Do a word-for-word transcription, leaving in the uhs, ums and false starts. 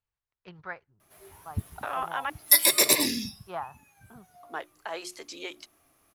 in Britain. Like, oh, am I? Yeah. My, I used to date